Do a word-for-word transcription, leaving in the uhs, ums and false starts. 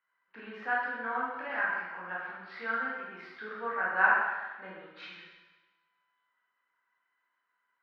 Utilizzato inoltre anche con la funzione di disturbo radar nemici.